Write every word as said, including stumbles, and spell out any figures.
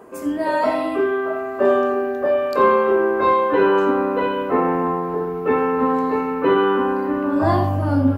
tonight. Well, I found